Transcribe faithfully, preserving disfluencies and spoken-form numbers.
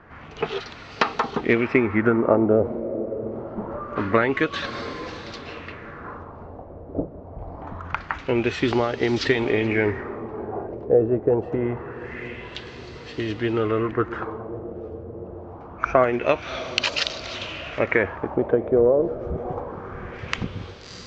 Everything hidden under a blanket. And this is my M ten engine. As you can see, she's been a little bit shined up. Okay, let me take you around.